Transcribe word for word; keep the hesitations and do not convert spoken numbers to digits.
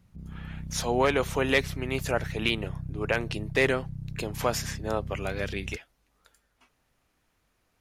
Su abuelo fue el ex ministro argelino Durán Quintero, quien fue asesinado por la guerrilla.